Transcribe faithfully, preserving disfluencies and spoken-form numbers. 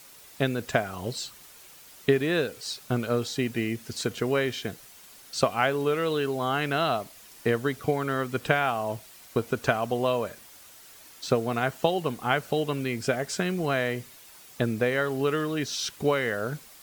and the towels, it is an O C D situation. So I literally line up every corner of the towel with the towel below it. So when I fold them, I fold them the exact same way, and they are literally square